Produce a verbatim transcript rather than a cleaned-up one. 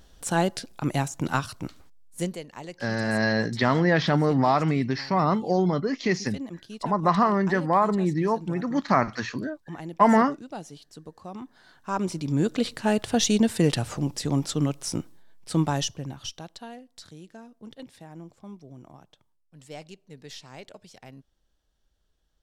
Zeit am ersten achten Ee, canlı yaşamı var mıydı şu an? Olmadığı kesin. Ama daha önce var mıydı yok muydu bu tartışılıyor. Ama haben Sie die Möglichkeit, verschiedene Filterfunktionen zu nutzen. Zum Beispiel nach Stadtteil, Träger und Entfernung vom Wohnort. Und wer gibt mir Bescheid, ob ich einen